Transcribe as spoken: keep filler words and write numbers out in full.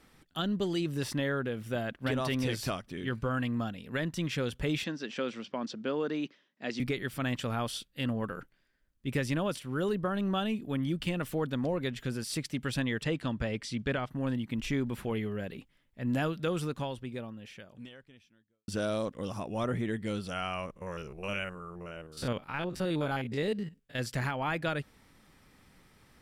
unbelieve this narrative that renting TikTok, is dude. You're burning money. Renting shows patience. It shows responsibility as you get your financial house in order. Because you know what's really burning money? When you can't afford the mortgage because it's sixty percent of your take-home pay because you bit off more than you can chew before you're ready. And that, those are the calls we get on this show. And the air conditioner goes out, or the hot water heater goes out, or the whatever, whatever. So I will tell you what I did as to how I got a